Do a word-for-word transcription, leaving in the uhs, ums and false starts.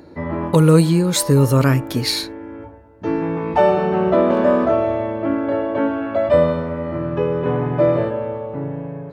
Ολόγιος Θεοδωράκης.